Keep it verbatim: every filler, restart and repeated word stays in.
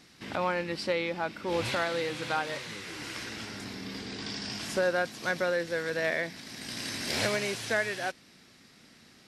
I wanted to show you how cool Charlie is about it. So that's my brother's over there. And when he started up